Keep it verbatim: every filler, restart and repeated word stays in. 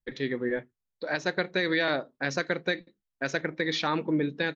ठीक है भैया। तो ऐसा करते हैं भैया, ऐसा करते हैं ऐसा करते हैं कि शाम को मिलते हैं,